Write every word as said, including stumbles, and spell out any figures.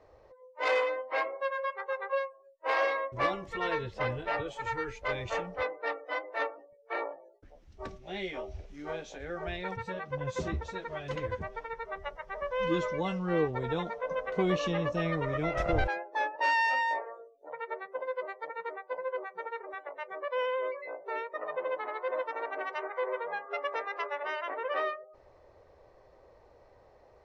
One flight attendant, this is her station. Mail, U S Air Mail, sit in this seat, sit right here. Just one rule, we don't push anything or we don't pull.